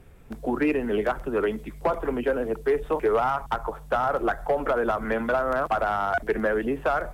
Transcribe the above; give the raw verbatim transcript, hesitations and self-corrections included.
incurrir en el gasto de veinticuatro millones de pesos que va a costar la compra de la membrana para impermeabilizar